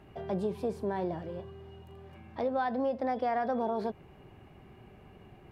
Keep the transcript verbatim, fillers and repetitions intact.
अजीब सी स्माइल आ रही है। अरे वो आदमी इतना कह रहा था भरोसा